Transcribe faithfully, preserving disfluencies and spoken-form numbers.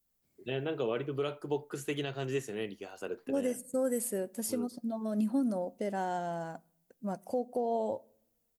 ね、なんか割とブラックボックス的な感じですよね、リハーサルってね。そうです、そうです。私うん。もその日本のオペラ、まあ高校